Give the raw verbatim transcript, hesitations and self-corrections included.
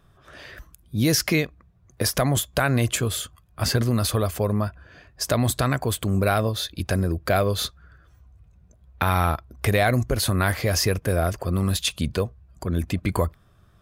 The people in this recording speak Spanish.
Y es que estamos tan hechos a ser de una sola forma, estamos tan acostumbrados y tan educados a crear un personaje a cierta edad, cuando uno es chiquito, con el típico